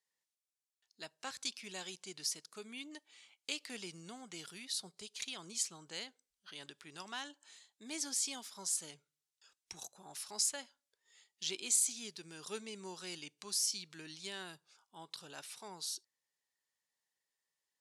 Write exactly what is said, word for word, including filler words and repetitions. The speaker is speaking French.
La particularité de cette commune est que les noms des rues sont écrits en islandais, rien de plus normal, mais aussi en français. Pourquoi en français? J'ai essayé de me remémorer les possibles liens entre la France